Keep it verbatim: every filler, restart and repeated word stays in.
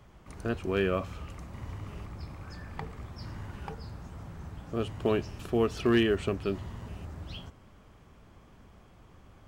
That's way off. That was point four three or something.